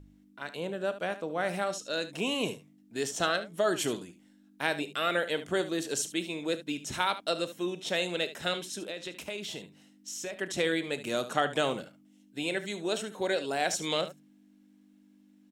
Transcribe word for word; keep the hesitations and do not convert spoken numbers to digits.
I ended up at the White House again, this time virtually. I had the honor and privilege of speaking with the top of the food chain when it comes to education, Secretary Miguel Cardona. The interview was recorded last month